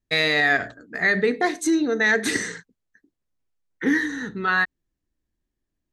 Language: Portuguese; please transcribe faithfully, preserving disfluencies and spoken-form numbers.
É, é bem pertinho, né? Mas